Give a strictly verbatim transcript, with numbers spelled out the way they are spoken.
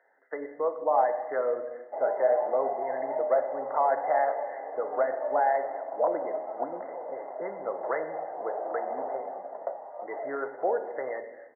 Facebook Live shows such as Low Vanity, the Wrestling Podcast, The Red Flag, Wally and Sweet, and In the Ring with Lady Payne. And if you're a sports fan,